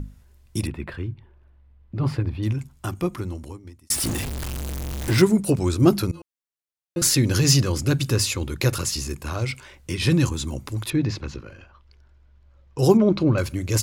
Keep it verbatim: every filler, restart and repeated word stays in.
Il est écrit « Dans cette ville, un peuple nombreux m'est destiné ». Je vous propose maintenant c'est une résidence d'habitation de quatre à six étages et généreusement ponctuée d'espaces verts. Remontons l'avenue Gaston